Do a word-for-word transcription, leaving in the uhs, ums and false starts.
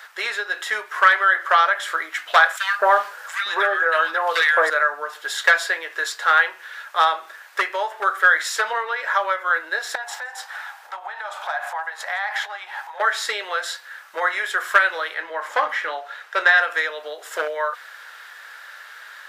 These are the two primary products for each platform. Really, there are no other players that are worth discussing at this time. Um, they both work very similarly. However, in this instance, the Windows platform is actually more seamless, more user-friendly, and more functional than that available for